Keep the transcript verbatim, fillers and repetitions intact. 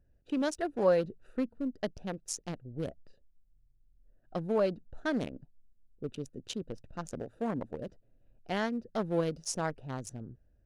She must avoid frequent attempts at wit. Avoid punning, which is the cheapest possible form of wit, and avoid sarcasm.